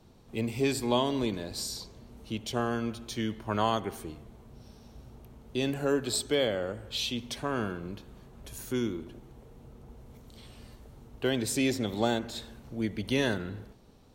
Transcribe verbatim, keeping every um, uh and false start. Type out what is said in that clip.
In his loneliness, he turned to pornography. In her despair, she turned to food. During the season of Lent, we begin